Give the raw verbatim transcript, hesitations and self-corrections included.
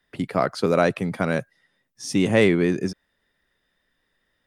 Peacock so that I can kind of see, hey, is